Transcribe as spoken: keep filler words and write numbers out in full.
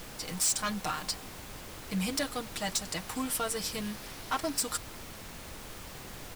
ins Strandbad. Im Hintergrund plätschert der Pool vor sich hin, ab und zu